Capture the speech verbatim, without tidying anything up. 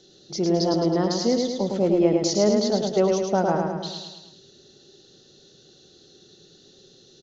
i les amenaces oferir encens als déus pagans.